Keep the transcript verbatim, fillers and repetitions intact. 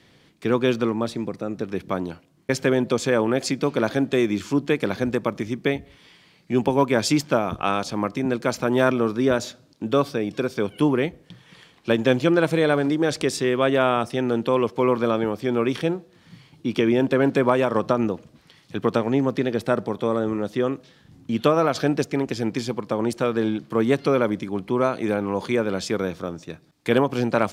Creo que es de los más importantes de España. Que este evento sea un éxito, que la gente disfrute, que la gente participe y un poco que asista a San Martín del Castañar los días doce y trece de octubre. La intención de la Feria de la Vendimia es que se vaya haciendo en todos los pueblos de la denominación de origen y que evidentemente vaya rotando. El protagonismo tiene que estar por toda la denominación y todas las gentes tienen que sentirse protagonistas del proyecto de la viticultura y de la enología de la Sierra de Francia. Queremos presentar a